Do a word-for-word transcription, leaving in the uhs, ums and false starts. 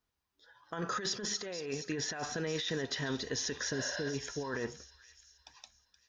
On Christmas Day, the assassination attempt is successfully thwarted.